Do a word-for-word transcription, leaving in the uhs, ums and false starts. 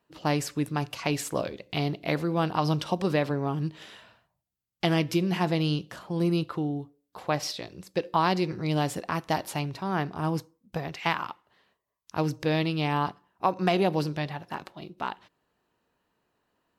place with my caseload, and everyone, I was on top of everyone, and I didn't have any clinical questions. But I didn't realize that at that same time, I was burnt out. I was burning out. Oh, maybe I wasn't burnt out at that point, but